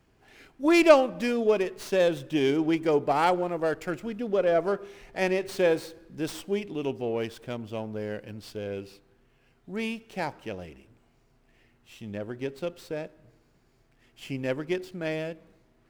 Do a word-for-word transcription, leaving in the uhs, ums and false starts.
We don't do what it says do. We go by one of our churches. We do whatever. And it says, this sweet little voice comes on there and says, recalculating. She never gets upset. She never gets mad.